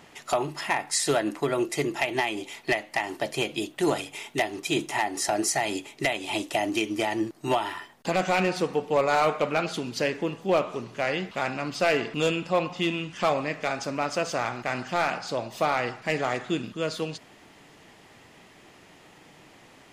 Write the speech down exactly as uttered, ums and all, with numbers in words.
ของภาคส่วนผู้ลงทุนภายในและต่างประเทศอีกด้วยดังที่ท่านสอนใส่ได้ให้การยืนยันว่าธนาคารในสปป.ลาวกำลังสุ่มใส่คุณคั่วกลไกการนำใช้เงินท้องถิ่นเข้าในการชำระสะสางการค้าสองฝ่ายให้หลายขึ้นเพื่อส่ง